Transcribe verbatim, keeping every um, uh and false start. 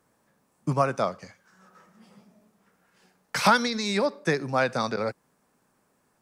生まれたわけ。神によって生まれたのでは